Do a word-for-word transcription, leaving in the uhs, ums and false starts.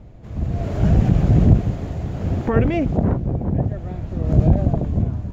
Pardon me?